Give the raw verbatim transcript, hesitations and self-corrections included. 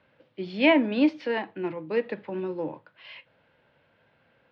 Є місце наробити помилок.